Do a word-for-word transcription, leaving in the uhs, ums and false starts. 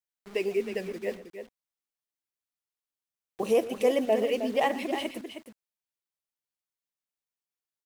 جدا جدا بجد. وهي بتتكلم مغربي دي انا بحب الحته